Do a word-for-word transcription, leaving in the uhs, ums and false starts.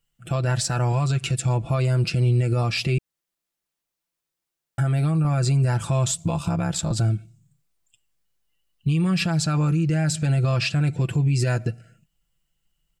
تا در سرآغاز کتاب‌هایم چنین نگاشته همگان را از این درخواست باخبر سازم. نیما شهسواری دست به نگاشتن کتبی زد